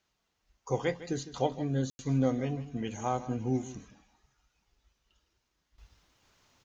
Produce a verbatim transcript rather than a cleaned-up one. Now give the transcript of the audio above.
Korrektes trockenes Fundament mit harten Hufen.